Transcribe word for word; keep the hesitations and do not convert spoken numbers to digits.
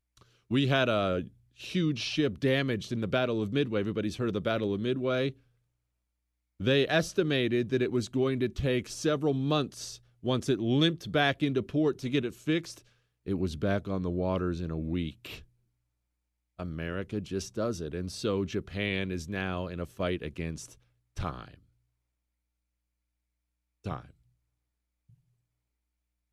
We had a huge ship damaged in the Battle of Midway. Everybody's heard of the Battle of Midway. They estimated that it was going to take several months once it limped back into port to get it fixed. It was back on the waters in a week. America just does it. And so Japan is now in a fight against time. Time.